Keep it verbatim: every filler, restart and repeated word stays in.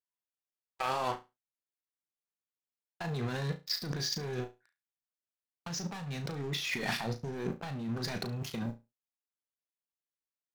哦，那你们是不是它是半年都有雪，还是半年都在冬天？